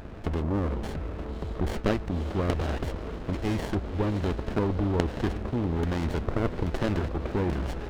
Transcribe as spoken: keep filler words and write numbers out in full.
to the world. Despite these drawbacks, the Asus Zenvik Pro Duo fifteen remains a top contender for traders.